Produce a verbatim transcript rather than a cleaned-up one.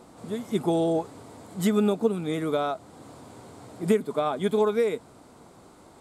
以降自分の好みのメールが出るとかいうところで